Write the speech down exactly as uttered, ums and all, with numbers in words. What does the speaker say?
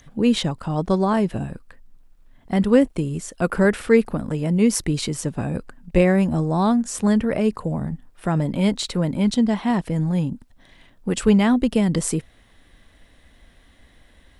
we shall call the live oak. And with these occurred frequently a new species of oak, bearing a long, slender acorn from an inch to an inch and a half in length, which we now began to see